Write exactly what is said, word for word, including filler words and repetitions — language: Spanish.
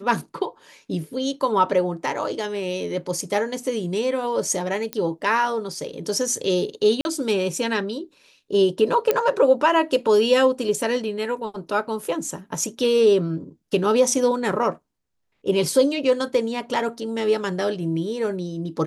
banco y fui como a preguntar, oiga, me depositaron este dinero, se habrán equivocado, no sé. Entonces, eh, ellos me decían a mí eh, que no, que no me preocupara, que podía utilizar el dinero con toda confianza. Así que, mm, que no había sido un error. En el sueño yo no tenía claro quién me había mandado el dinero ni, ni por